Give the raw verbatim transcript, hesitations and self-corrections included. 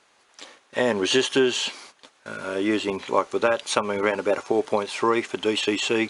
and resistors, uh, using like for that something around about a four point three for D C C